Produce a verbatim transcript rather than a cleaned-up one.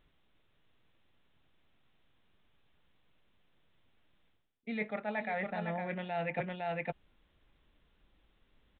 Y le corta la Y le cabeza, corta la ¿no? cabeza, Bueno, la de bueno, la de